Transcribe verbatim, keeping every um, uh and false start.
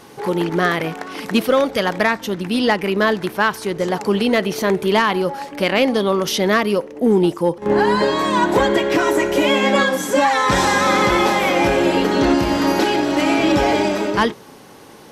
con il mare, di fronte all'abbraccio di Villa Grimaldi Fazio e della collina di Sant'Ilario, che rendono lo scenario unico. Oh, quante cose che non sai. Al